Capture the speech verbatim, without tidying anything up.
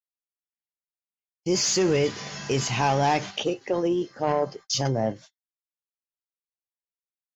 This suet is halakhically called chelev.